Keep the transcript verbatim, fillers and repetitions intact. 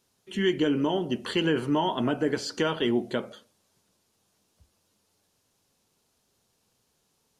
Il effectue également des prélèvements à Madagascar et au Cap.